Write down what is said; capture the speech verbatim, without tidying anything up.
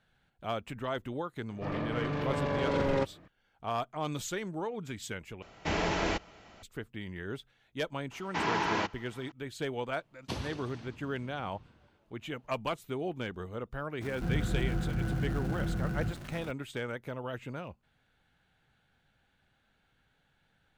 uh, to drive to work in the morning than I was at the other house. Uh, on the same roads, essentially, fifteen years, yet my insurance rates went up because they, they say, well, that, that neighborhood that you're in now, which abuts the old neighborhood, apparently has, they say it's a, it's a bigger risk. I, I just can't understand that kind of rationale.